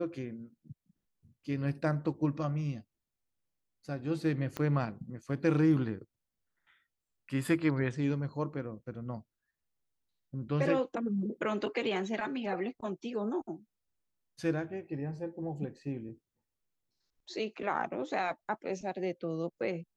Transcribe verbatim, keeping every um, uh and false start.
que, que no es tanto culpa mía. O sea, yo sé, me fue mal, me fue terrible. Quise que me hubiese ido mejor, pero, pero no. Entonces, Pero también de pronto querían ser amigables contigo, ¿no? ¿será que querían ser como flexibles? Sí, claro, o sea, a pesar de todo, pues